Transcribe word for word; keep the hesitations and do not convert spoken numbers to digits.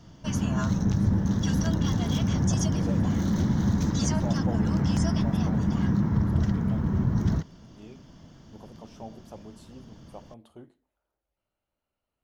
계세요. 교통 방안을 감지 중입니다. 기존 경로로 계속 안내합니다. Donc en fait quand je suis en groupe ça me motive, donc faire plein de trucs.